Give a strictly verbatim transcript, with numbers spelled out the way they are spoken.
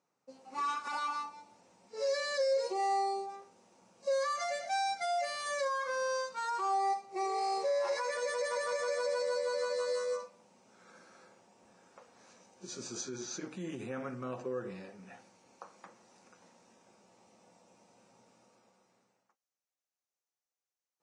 This is a Suzuki Hammond mouth organ.